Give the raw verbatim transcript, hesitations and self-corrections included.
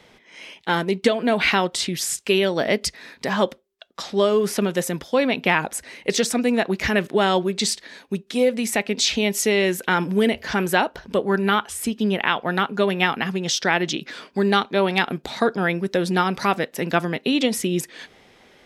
Uh, they don't know how to scale it to help close some of this employment gaps. It's just something that we kind of, well, we just, we give these second chances um, when it comes up, but we're not seeking it out. We're not going out and having a strategy. We're not going out and partnering with those nonprofits and government agencies